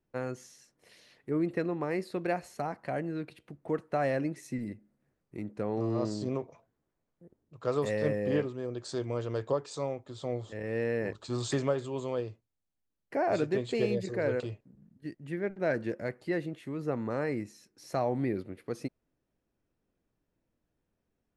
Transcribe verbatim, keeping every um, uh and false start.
Mas eu entendo mais sobre assar a carne do que, tipo, cortar ela em si. Ah, assim, Então, no, no caso, é os temperos mesmo, né, que você manja, mas qual que são, que são os, os é. que vocês mais usam aí? Eu Cara, sei que tem depende, diferença cara. daqui. De, de verdade, aqui a gente usa mais sal mesmo. Tipo assim,